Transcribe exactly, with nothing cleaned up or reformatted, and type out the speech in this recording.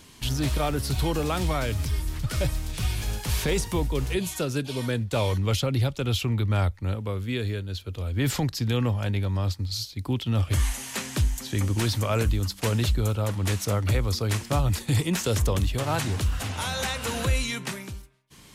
sich gerade zu Tode langweilen. Facebook und Insta sind im Moment down. Wahrscheinlich habt ihr das schon gemerkt, ne? Aber wir hier in S W R drei, wir funktionieren noch einigermaßen. Das ist die gute Nachricht. Deswegen begrüßen wir alle, die uns vorher nicht gehört haben und jetzt sagen, hey, was soll ich jetzt machen? Insta ist down, ich höre Radio.